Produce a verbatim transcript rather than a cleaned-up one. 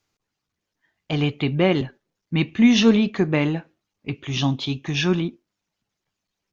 Elle était belle, mais plus jolie que belle, et plus gentille que jolie.